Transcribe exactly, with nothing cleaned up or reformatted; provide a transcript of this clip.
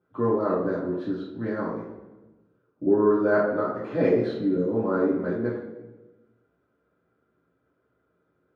grow out of that which is reality. Were that not the case, you know, my magnificent